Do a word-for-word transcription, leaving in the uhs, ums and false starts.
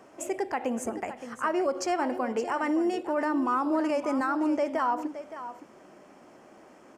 basic cuttings ఉంటాయి, అవి వచ్చేవనుకోండి అవన్నీ కూడా మామూలుగా అయితే నా ముందైతే ఆఫ్